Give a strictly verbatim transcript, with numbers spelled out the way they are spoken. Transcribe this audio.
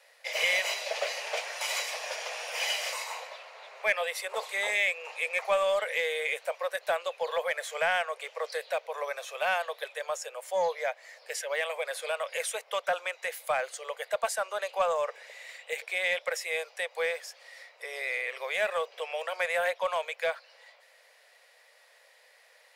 Eh, bueno, diciendo que en, en Ecuador eh, están protestando por los venezolanos, que hay protestas por los venezolanos, que el tema xenofobia, que se vayan los venezolanos. Eso es totalmente falso. Lo que está pasando en Ecuador es que el presidente, pues, eh, el gobierno tomó unas medidas económicas